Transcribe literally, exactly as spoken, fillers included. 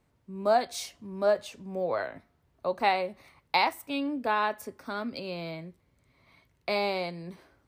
much, much more. Okay? Asking God to come in and